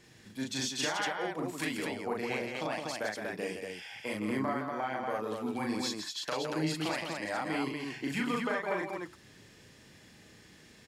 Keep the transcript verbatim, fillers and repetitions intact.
This giant open field where they had plants back in the day. And me and my Lion brothers, we went and stole these plants, man. I mean, if you look back on it,